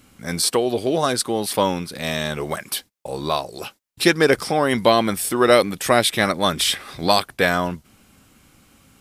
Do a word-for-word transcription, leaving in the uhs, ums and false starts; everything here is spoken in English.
and stole the whole high school's phones and went. Oh, lol. Kid made a chlorine bomb and threw it out in the trash can at lunch. Lockdown.